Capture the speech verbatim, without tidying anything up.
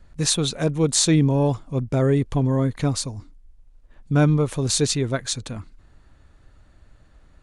This was Edward Seymour of Bury Pomeroy Castle, member for the city of Exeter.